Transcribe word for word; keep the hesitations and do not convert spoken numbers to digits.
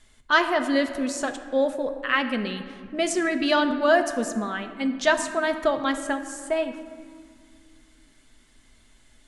I have lived through such awful agony, misery beyond words was mine, and just when I thought myself safe.